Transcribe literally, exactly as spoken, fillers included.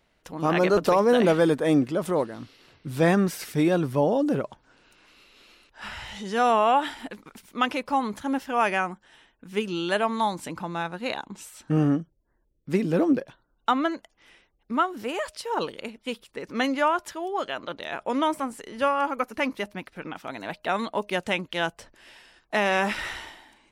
tonläge. Ja, men då tar vi den där väldigt enkla frågan. Vems fel var det då? Ja, man kan ju kontra med frågan, ville de någonsin komma överens? Mm. Ville de det? Ja, men man vet ju aldrig riktigt, men jag tror ändå det. Och någonstans, jag har gått och tänkt jättemycket på den här frågan i veckan och jag tänker att eh,